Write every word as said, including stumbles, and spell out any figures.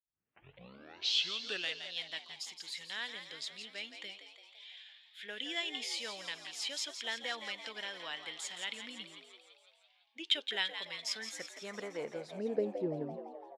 De la enmienda constitucional en dos mil veinte, Florida inició un ambicioso plan de aumento gradual del salario mínimo. Dicho plan comenzó en septiembre de dos mil veintiuno